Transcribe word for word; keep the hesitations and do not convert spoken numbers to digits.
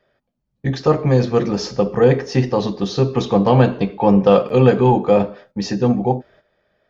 Üks tark mees võrdles seda projekt-sihtasutus-sõpruskond-ametnikkonda õllekõhuga, mis ei tõmbu kokku.